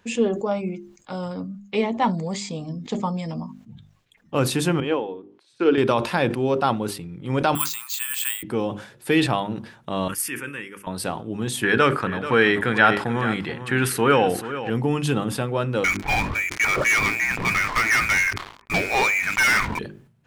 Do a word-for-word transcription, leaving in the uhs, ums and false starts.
就是关于呃 A I 大模型这方面的吗？呃，其实没有涉猎到太多大模型，因为大模型其实是一个非常呃细分的一个方向。我们学的可能会更加通用一点，就是所有人工智能相关的。